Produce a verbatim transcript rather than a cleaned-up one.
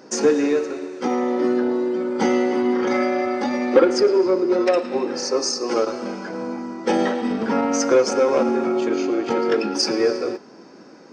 Лето протянула мне лапу сосна с красноватым чешуйчатым цветом.